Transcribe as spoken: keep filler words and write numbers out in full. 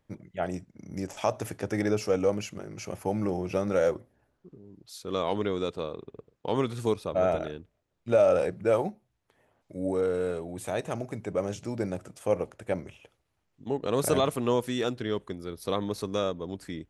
يعني يتحط في الكاتيجوري ده شويه، اللي هو مش مش مفهوم له جانرا قوي. بس لا، عمري ما بدأت عمري ما اديته فرصة عامة يعني. لا لا، ابدأوا و... وساعتها ممكن تبقى مشدود انك تتفرج تكمل. ممكن انا مثلا فاهم. عارف ان هو في انتوني هوبكنز، الصراحة الممثل ده بموت فيه.